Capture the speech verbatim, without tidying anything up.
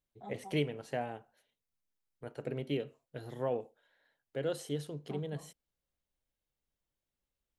Es Ajá, crimen, o sea, no está permitido, es robo. Pero si es un crimen ajá. así